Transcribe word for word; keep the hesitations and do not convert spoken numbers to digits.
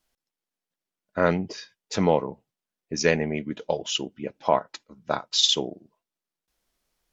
And tomorrow his enemy would also be a part of that soul.